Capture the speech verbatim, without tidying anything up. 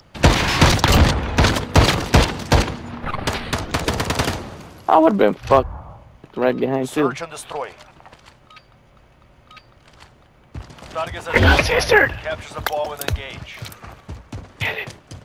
I would have been fucked right behind too. Search and destroy. Targets are captured. Captures the ball and engage. Get it.